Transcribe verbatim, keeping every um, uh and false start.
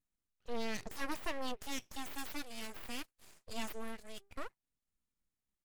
Eh, ¿sabes también que, que se solía hacer? Y es muy rico.